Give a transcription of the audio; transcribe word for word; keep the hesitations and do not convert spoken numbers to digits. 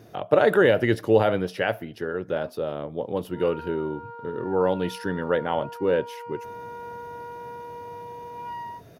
Uh, but I agree. I think it's cool having this chat feature that uh, once we go to, we're only streaming right now on Twitch, which